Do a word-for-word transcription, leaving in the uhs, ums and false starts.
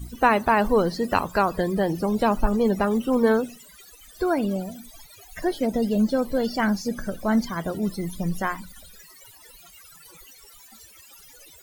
拜拜或者是祷告等等宗教方面的帮助呢？对耶，科学的研究对象是可观察的物质存在。